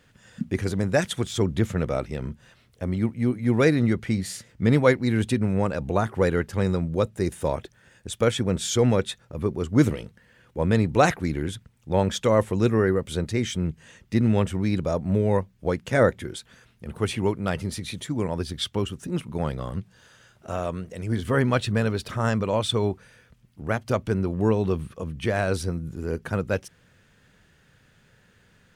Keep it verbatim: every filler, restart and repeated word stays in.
Because, I mean, that's what's so different about him. I mean, you, you, you write in your piece, many white readers didn't want a black writer telling them what they thought, especially when so much of it was withering, while many black readers, long starved for literary representation, didn't want to read about more white characters. And, of course, he wrote in nineteen sixty-two when all these explosive things were going on. Um, and he was very much a man of his time, but also wrapped up in the world of, of jazz and the kind of that